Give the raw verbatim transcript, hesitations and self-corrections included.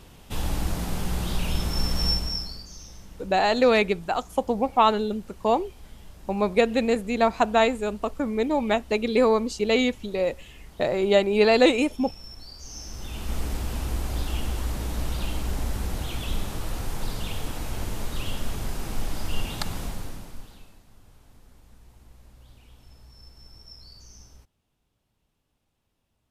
ده اقل واجب، ده اقصى طموحه عن الانتقام. هما بجد الناس دي لو حد عايز ينتقم منهم محتاج اللي هو مش يليف ل... يعني يليف م...